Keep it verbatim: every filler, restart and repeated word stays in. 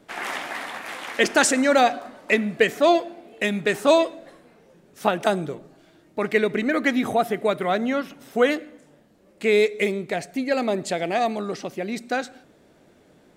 Esta señora empezó, empezó faltando, porque lo primero que dijo hace cuatro años fue que en Castilla-La Mancha ganábamos los socialistas